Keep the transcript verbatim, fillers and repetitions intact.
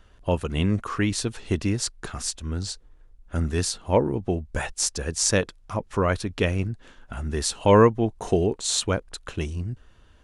of an increase of hideous customers, and this horrible bedstead set upright again, and this horrible court swept clean,